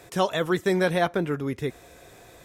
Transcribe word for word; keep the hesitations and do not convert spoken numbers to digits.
tell everything that happened, or do we take